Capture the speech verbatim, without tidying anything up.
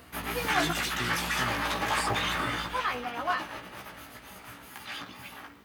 พี่เงินเท่าไหร่แล้วอ่ะ